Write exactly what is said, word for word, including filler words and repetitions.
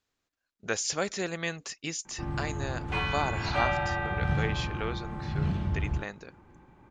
Das zweite Element ist eine wahrhaft europäische Lösung für Drittländer.